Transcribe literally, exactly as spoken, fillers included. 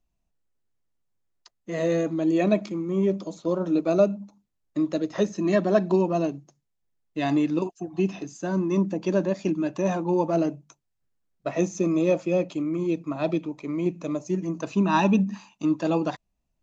آه، مليانة كمية آثار لبلد. أنت بتحس إن هي بلد جوه بلد. يعني الأقصر دي تحسها إن أنت كده داخل متاهة جوه بلد. بحس إن هي فيها كمية معابد وكمية تماثيل. أنت في معابد، أنت لو